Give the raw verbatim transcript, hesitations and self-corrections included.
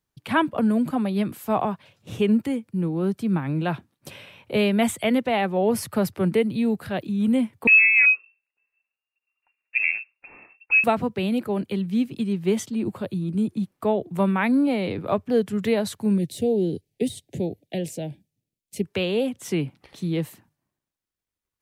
i kamp, og nogen kommer hjem for at hente noget, de mangler. Øh, Mads Anneberg er vores korrespondent i Ukraine. Var på banegården Lviv i det vestlige Ukraine i går. Hvor mange øh, oplevede du der skulle med toget østpå, altså tilbage til Kiev?